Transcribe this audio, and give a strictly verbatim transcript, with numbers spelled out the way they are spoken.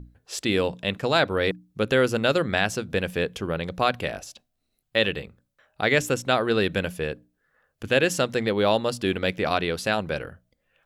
steal, and collaborate, but there is another massive benefit to running a podcast. Editing. I guess that's not really a benefit, but that is something that we all must do to make the audio sound better.